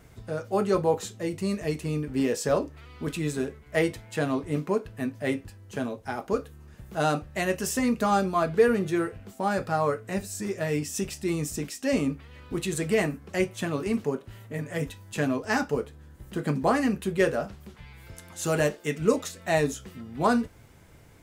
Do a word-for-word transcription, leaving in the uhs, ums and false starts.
uh, AudioBox eighteen eighteen V S L, which is an eight channel input and eight channel output. Um, and at the same time, my Behringer Firepower F C A sixteen sixteen, which is again eight channel input and eight channel output, to combine them together so that it looks as one